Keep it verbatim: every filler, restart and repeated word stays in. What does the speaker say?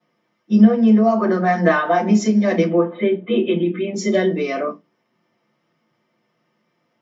In ogni luogo dove andava disegnò dei bozzetti e dipinse dal vero.